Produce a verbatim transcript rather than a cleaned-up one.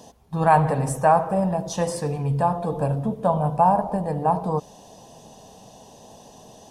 Durante l'estate l'accesso è limitato per tutta una parte del lato